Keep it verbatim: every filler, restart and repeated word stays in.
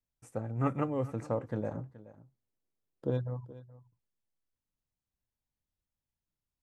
Está, no, no me gusta el sabor que le da. Pero,